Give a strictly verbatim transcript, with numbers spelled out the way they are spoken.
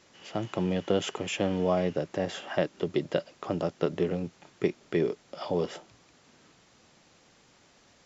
some commuters questioned why the test had to be conducted during peak bill hours